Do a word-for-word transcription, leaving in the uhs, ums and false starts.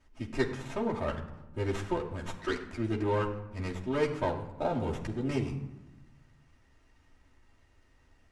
He kicked so hard that his foot went straight through the door and his leg followed almost to the knee.